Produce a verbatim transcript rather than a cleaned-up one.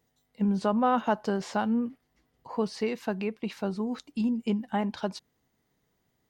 Im Sommer hatte San Jose vergeblich versucht, ihn in ein Transferfenster